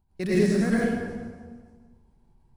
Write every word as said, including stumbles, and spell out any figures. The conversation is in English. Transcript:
It is incredible.